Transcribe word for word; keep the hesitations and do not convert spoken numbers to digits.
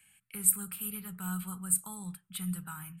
is located above what was old Jindabyne.